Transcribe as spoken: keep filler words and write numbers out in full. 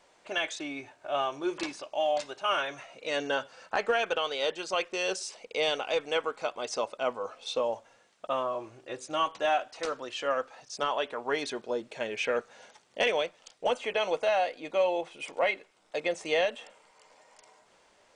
can actually uh, move these all the time, and uh, I grab it on the edges like this, and I've never cut myself ever. So um, it's not that terribly sharp. It's not like a razor blade kind of sharp. Anyway, once you're done with that, you go right against the edge